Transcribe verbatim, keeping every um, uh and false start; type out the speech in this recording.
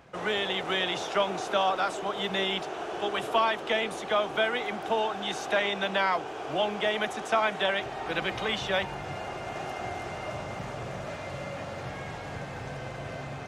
A really, really strong start, that's what you need. But with five games to go, very important you stay in the now. One game at a time, Derek. Bit of a cliche.